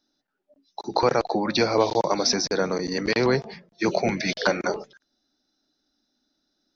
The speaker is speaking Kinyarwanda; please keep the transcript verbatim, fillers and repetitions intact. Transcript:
gukora ku buryo habaho amasezerano yemewe yo kumvikana